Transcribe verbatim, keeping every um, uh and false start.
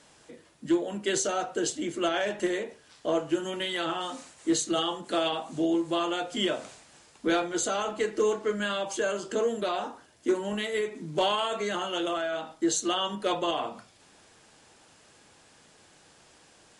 जो उनके साथ तशरीफ लाए थे और जिन्होंने यहाँ इस्लाम का बोलबाला किया। वह मिसाल के तौर पे मैं आपसे अर्ज करूंगा कि उन्होंने एक बाग यहाँ लगाया, इस्लाम का बाग।